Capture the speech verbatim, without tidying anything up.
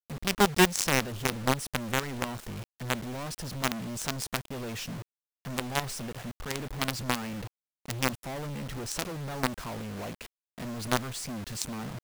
People did say that he had once been very wealthy, and had lost his money in some speculation, and the loss of it had preyed upon his mind, and he had fallen into a settled melancholy like, and was never seen to smile.